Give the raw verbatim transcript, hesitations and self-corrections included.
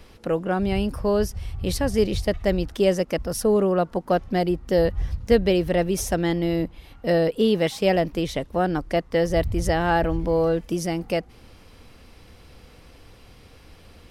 programjainkhoz, és azért is tettem itt ki ezeket a szórólapokat, mert itt több évre visszamenő éves jelentések vannak kétezer-tizenháromból, tizenkettő